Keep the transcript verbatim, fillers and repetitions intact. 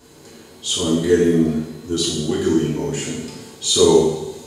So I'm getting this wiggly motion. So